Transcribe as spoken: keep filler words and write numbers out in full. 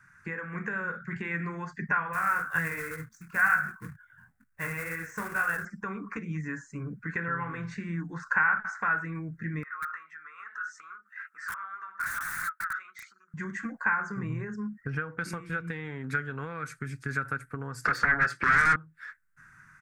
que era muita... Porque no hospital lá, é, psiquiátrico, é, são galeras que estão em crise, assim. Porque normalmente os CAPs fazem o primeiro atendimento, assim, e só mandam pra gente de último caso mesmo. Já é o pessoal e... que já tem diagnósticos, de que já tá, tipo, numa situação mais pior.